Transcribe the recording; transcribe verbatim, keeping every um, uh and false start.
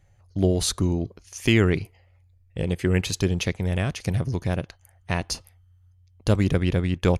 law school theory. And if you're interested in checking that out, you can have a look at it at w w w dot